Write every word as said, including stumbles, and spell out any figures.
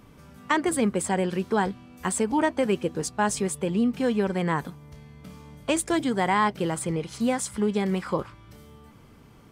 Antes de empezar el ritual, asegúrate de que tu espacio esté limpio y ordenado. Esto ayudará a que las energías fluyan mejor.